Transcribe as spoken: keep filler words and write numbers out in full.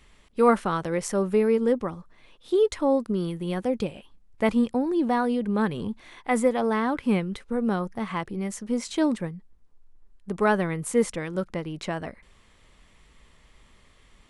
Your father is so very liberal. He told me the other day that he only valued money as it allowed him to promote the happiness of his children." The brother and sister looked at each other.